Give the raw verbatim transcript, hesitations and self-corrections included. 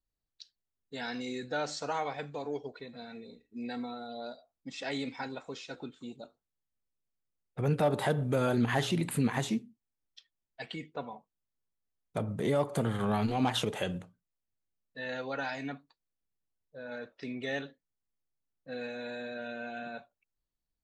يعني ده الصراحة بحب أروحه كده يعني، إنما مش أي محل أخش آكل فيه ده. طب انت بتحب المحاشي؟ ليك في المحاشي؟ أكيد طبعا. طب ايه اكتر نوع محشي بتحبه؟ آه ورق عنب، آه بتنجال، آه